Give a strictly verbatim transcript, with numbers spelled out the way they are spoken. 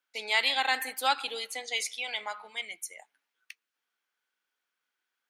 Zeinari garrantzitsuak iruditzen zaizkion emakumeen etxeak.